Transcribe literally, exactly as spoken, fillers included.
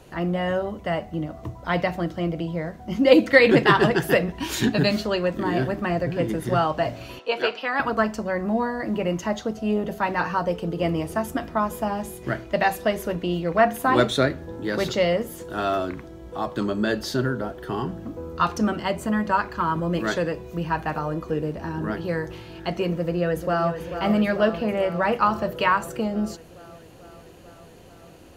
I know that, you know, I definitely plan to be here in eighth grade with Alex and eventually with my yeah. with my other kids as well. But if yeah. a parent would like to learn more and get in touch with you to find out how they can begin the assessment process, right. the best place would be your website. Website, yes. Which is? Uh, optimum ed center dot com. optimum ed center dot com. We'll make right. sure that we have that all included um, right. here at the end of the video as well. And then you're located right off of Gaskins.